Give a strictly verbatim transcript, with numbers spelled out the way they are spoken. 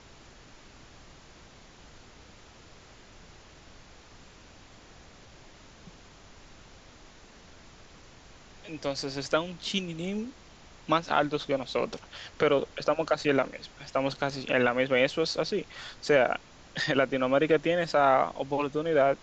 Entonces está un chininín más altos que nosotros, pero estamos casi en la misma, estamos casi en la misma y eso es así. O sea, Latinoamérica tiene esa oportunidad